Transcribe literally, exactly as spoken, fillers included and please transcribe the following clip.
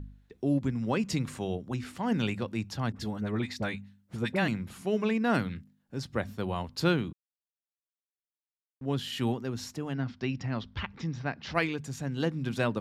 all been waiting for, we finally got the title and the release date for the game formerly known as Breath of the Wild two. Was short, there was still enough details packed into that trailer to send Legend of Zelda